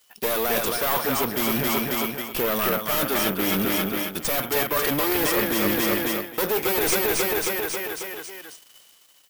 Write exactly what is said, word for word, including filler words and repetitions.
The Atlanta Falcons are B, Carolina Panthers are B, the Tampa Bay Buccaneers are B, but they get us.